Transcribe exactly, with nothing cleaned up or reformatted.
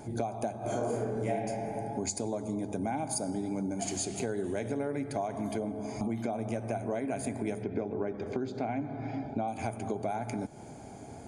got that yet. We're still looking at the maps. I'm meeting with Minister Sakaria regularly, talking to him. We've got to get that right. I think we have to build it right the first time, not have to go back and